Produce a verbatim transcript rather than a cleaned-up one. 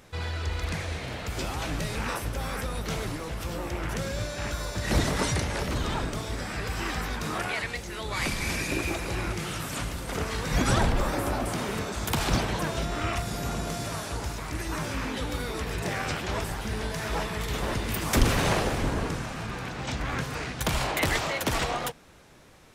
Get him into the light.